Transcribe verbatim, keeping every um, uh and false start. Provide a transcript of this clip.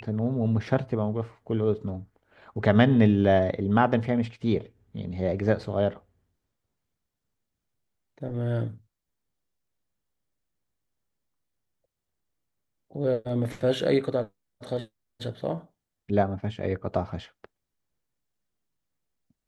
النوم، ومش شرط تبقى موجودة في كل أوضة نوم. وكمان ال- المعدن فيها مش كتير، يعني هي أجزاء صغيرة. تمام. وما فيهاش أي قطعة خشب، صح؟ لا، ما فيهاش أي قطع خشب.